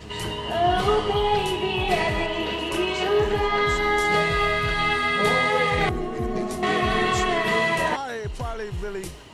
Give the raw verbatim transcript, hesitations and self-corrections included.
Oh, baby, I need you now. I probably really